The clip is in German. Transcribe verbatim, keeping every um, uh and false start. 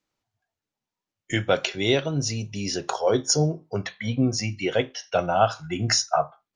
Überqueren Sie diese Kreuzung und biegen Sie direkt danach links ab.